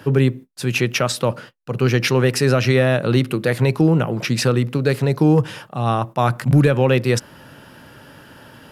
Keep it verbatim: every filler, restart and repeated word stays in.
dobrý cvičit často, protože člověk si zažije líp tu techniku, naučí se líp tu techniku a pak bude volit, jestli